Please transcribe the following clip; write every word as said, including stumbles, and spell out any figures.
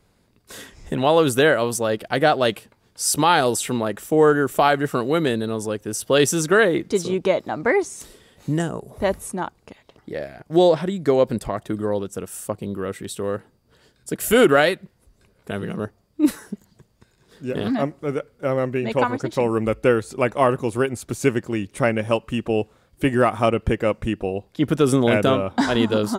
And while I was there, I was like, I got like smiles from like four or five different women, and I was like, this place is great. Did so, you get numbers? No. That's not good. Yeah. Well, how do you go up and talk to a girl that's at a fucking grocery store? It's like food, right? Can I have your number? Yeah, yeah. I'm, I'm being Make told from control room that there's like articles written specifically trying to help people figure out how to pick up people. Can you put those in the link down? Uh, I need those.